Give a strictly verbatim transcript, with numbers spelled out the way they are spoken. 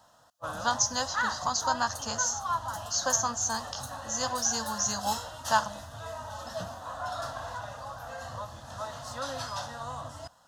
vingt-neuf rue François Marquès, soixante-cinq, zéro zéro zéro, Tarbes.